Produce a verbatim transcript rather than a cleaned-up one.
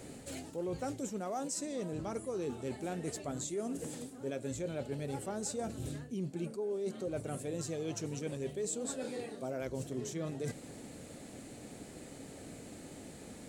Por lo tanto, es un avance en el marco del, del plan de expansión de la atención a la primera infancia. Implicó esto la transferencia de ocho millones de pesos para la construcción de